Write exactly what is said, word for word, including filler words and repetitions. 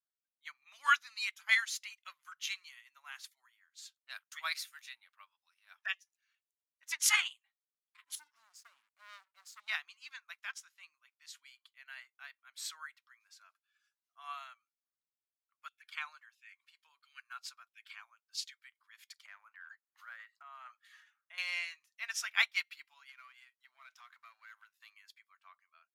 you know, more than the entire state of Virginia in the last four years. Yeah, twice right? Virginia, probably, yeah. That's, it's insane. Absolutely insane. Uh, and so, yeah, I mean, even, like, that's the thing, like, this week, and I, I, I'm sorry to bring this up, um, but the calendar thing, people going nuts about the calendar, the stupid grift calendar, right? Um, and, and it's like, I get people, you know, you, you want to talk about whatever the thing is people are talking about.